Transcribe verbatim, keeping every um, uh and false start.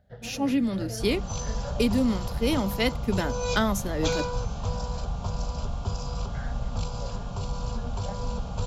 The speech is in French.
changer mon dossier et de montrer en fait que ben un ça n'avait pas